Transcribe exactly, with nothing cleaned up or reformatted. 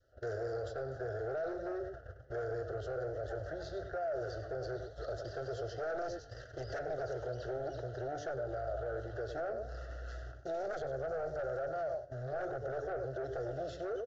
Desde docentes de grande, desde profesores de educación física, de asistentes, asistentes sociales y técnicas que contribu contribuyan a la rehabilitación. Y nos encontramos en un panorama muy complejo desde el punto de vista de inicio.